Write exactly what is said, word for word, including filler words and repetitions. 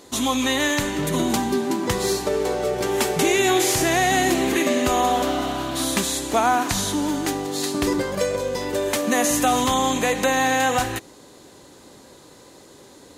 Os momentos guiam sempre nossos passos nesta longa e bela